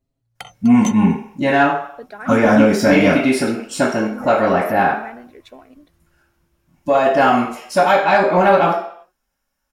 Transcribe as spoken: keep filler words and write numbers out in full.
Mm-hmm. You know? Oh yeah, I know what you're saying. Maybe yeah. you could do some something clever like that. But um, so I, I when I, I